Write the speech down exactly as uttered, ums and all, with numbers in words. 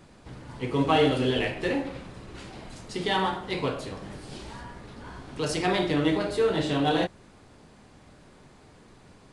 e compaiono delle lettere, si chiama equazione. Classicamente in un'equazione c'è una lettera